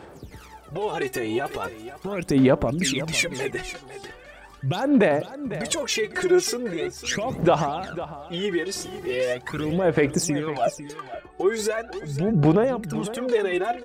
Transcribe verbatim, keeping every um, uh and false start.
Bu haritayı yapan, bu haritayı yapan bir şey düşünmedi. Ben de birçok şey kırılsın diye çok daha iyi bir e, kırılma efekti siniri var. O yüzden bu, buna yaptığımız tüm deneyler